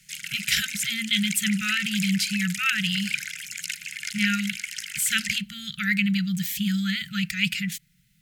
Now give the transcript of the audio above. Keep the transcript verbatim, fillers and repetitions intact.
it comes in and it's embodied into your body. Now, some people are going to be able to feel it, like I could